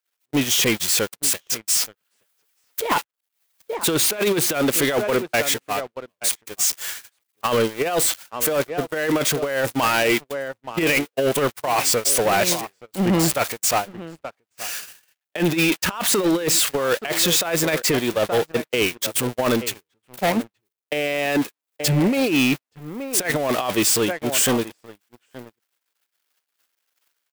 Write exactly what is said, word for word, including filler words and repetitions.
Let me just change the circumstances. Yeah. yeah. So a study was done to figure out what impacts your pocket. Because I'm everybody else, I feel like I'm very much aware of my getting older process the last year. Mm-hmm. Being stuck inside. Mm-hmm. And the tops of the list were exercise and activity level and age. Those were one and two. Okay. And to me, second one, obviously, extremely